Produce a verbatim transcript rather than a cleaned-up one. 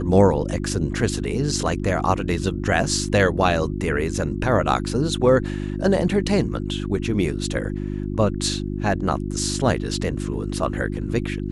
moral eccentricities, like their oddities of dress, their wild theories and paradoxes, were an entertainment which amused her, but had not the slightest influence on her convictions.